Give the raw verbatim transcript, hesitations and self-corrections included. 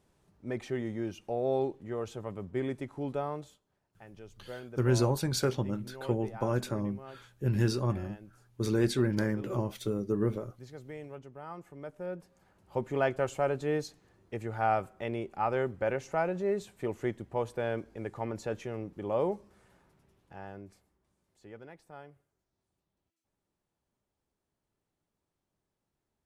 Make sure you use all your survivability cooldowns and just burn the The resulting settlement, called Bytown in his honor, was later renamed after the river. This has been Roger Brown from Method. Hope you liked our strategies. If you have any other better strategies, feel free to post them in the comment section below. And see you the next time.